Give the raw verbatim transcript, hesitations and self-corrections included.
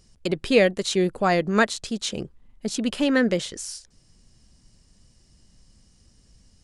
It appeared that she required much teaching, and she became ambitious.